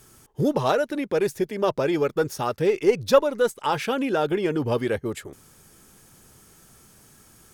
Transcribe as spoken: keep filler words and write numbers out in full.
હું ભારતની પરિસ્થિતિમાં પરિવર્તન સાથે એક જબરદસ્ત આશાની લાગણી અનુભવી રહ્યો છું.